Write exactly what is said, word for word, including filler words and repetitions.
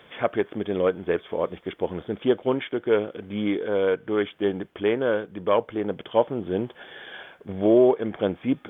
Ich habe jetzt mit den Leuten selbst vor Ort nicht gesprochen. Es sind vier Grundstücke, die äh, durch die Pläne, die Baupläne betroffen sind, wo im Prinzip